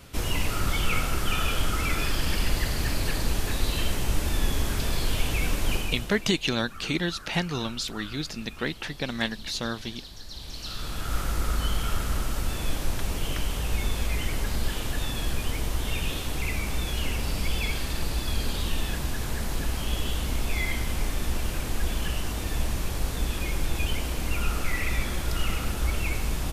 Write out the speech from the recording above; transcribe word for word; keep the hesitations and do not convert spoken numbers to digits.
In particular, Cator's pendulums were used in the Great Trigonometric Survey.